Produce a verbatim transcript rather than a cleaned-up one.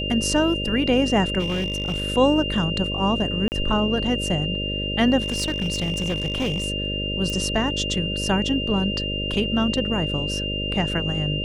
And so, three days afterwards, a full account of all that Ruth Powlett had said, and of the circumstances of the case, was dispatched to Sergeant Blunt, Cape Mounted Rifles, Kaffirland.